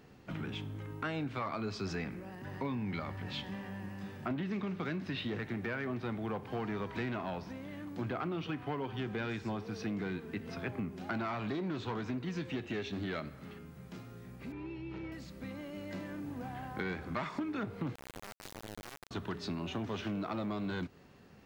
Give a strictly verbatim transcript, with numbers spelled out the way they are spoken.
Einfach alles zu sehen. Unglaublich. An diesen Konferenztisch hier heckeln Barry und sein Bruder Paul ihre Pläne aus. Unter anderem schrieb Paul auch hier Barrys neueste Single It's Written. Eine Art lebendes Hobby sind diese vier Tierchen hier. Äh, Wachhunde? Zu putzen und schon verschwinden alle Mann. Äh